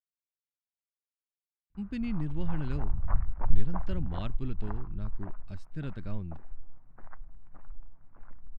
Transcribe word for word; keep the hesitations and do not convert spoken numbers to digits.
Company నిర్వహణలో నిరంతర మార్పులతో నాకు అస్థిరతగా ఉంది.